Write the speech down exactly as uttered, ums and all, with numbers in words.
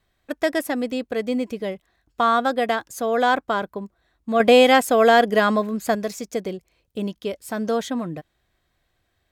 പ്രവർത്തകസമിതി പ്രതിനിധികൾ പാവഗഡ സോളാർ പാർക്കും മൊഢേര സോളാർ ഗ്രാമവും സന്ദർശിച്ചതിൽ എനിക്ക് സന്തോഷമുണ്ട്.